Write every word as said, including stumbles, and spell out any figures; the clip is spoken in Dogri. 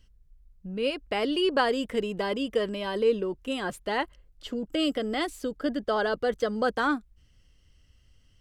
में पैह्ली बारी खरीदारी करने आह्‌ले लोकें आस्तै छूटें कन्नै सुखद तौरा पर चंभत आं।